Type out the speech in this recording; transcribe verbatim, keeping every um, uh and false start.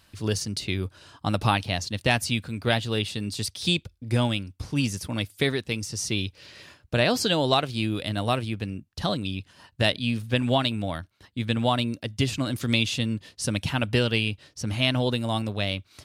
you've listened to on the podcast. And if that's you, congratulations. Just keep going, please. It's one of my favorite things to see. But I also know a lot of you, and a lot of you have been telling me that you've been wanting more. You've been wanting additional information, some accountability, some hand-holding along the way.